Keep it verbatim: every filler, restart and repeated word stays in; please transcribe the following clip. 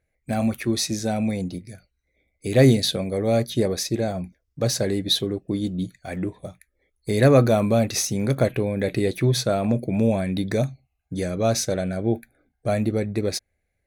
n'amukyusizaamu endiga. Era y'ensonga lwaki Abasiraamu basala ebisolo ku Yidi Aduha. Era bagamba nti singa Katonda teyakyusaamu kumuwa ndiga gy'aba asala nabo bandibadde basala.